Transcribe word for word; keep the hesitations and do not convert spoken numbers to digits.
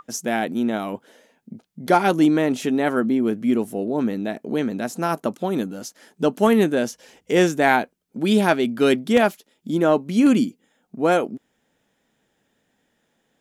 that, you know, godly men should never be with beautiful women. That women. That's not the point of this. The point of this is that we have a good gift, you know, beauty. What